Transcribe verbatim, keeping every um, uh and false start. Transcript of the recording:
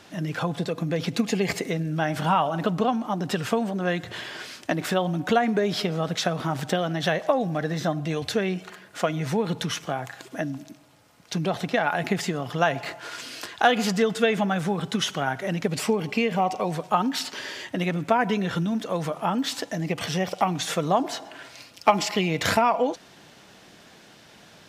En ik hoop het ook een beetje toe te lichten in mijn verhaal. En ik had Bram aan de telefoon van de week. En ik vertelde hem een klein beetje wat ik zou gaan vertellen. En hij zei, oh, maar dat is dan deel twee van je vorige toespraak. En toen dacht ik, ja, eigenlijk heeft hij wel gelijk. Eigenlijk is het deel twee van mijn vorige toespraak. En ik heb het vorige keer gehad over angst. En ik heb een paar dingen genoemd over angst. En ik heb gezegd, angst verlamt. Angst creëert chaos.